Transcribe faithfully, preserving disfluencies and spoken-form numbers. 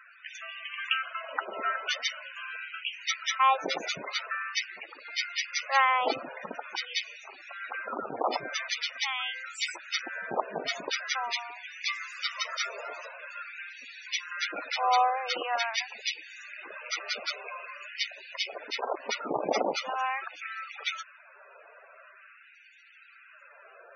for your